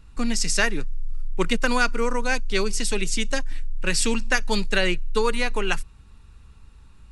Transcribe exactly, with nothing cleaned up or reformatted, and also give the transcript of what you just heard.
necesario, porque esta nueva prórroga que hoy se solicita resulta contradictoria con la